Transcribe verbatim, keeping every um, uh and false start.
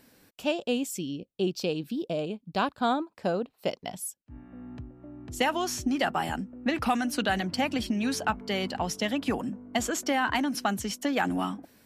K A C H A V A dot com, Code FITNESS. Servus Niederbayern. Willkommen zu deinem täglichen News-Update aus der Region. Es ist der einundzwanzigster Januar.